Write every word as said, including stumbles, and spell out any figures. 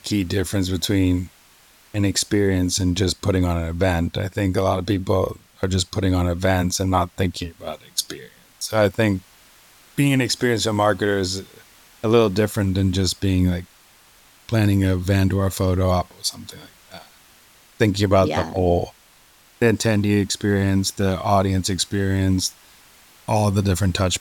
key difference between an experience and just putting on an event. I think a lot of people are just putting on events and not thinking about experience. So I think being an experiential marketer is a little different than just being like planning an event or a photo op or something like that. Thinking about yeah. the whole, the attendee experience, the audience experience, all the different touch